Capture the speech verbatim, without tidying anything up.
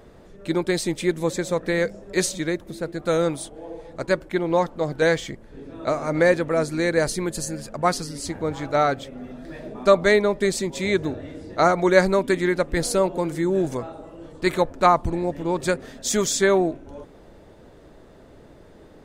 que não tem sentido você só ter esse direito com setenta anos, até porque no Norte e Nordeste a, a média brasileira é acima de sessenta, abaixo de sessenta e cinco anos de idade. Também não tem sentido a mulher não ter direito à pensão quando viúva, tem que optar por um ou por outro. Se o seu